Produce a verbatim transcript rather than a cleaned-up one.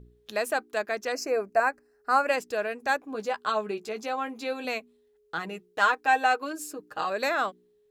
फाटल्या सप्तकाच्या शेवटाक हांव रेस्टॉरंटांत म्हजें आवडीचें जेवण जेवलें आनी ताका लागून सुखावलें हांव.